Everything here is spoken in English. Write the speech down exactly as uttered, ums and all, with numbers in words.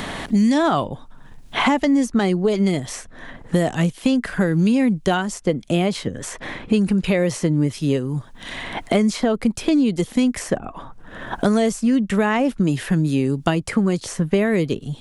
No, heaven is my witness that I think her mere dust and ashes in comparison with you, and shall continue to think so, unless you drive me from you by too much severity.